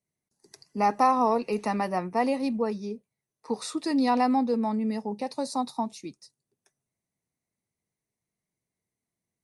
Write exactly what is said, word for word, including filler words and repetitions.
La parole est à Madame Valérie Boyer, pour soutenir l'amendement numéro quatre cent trente-huit.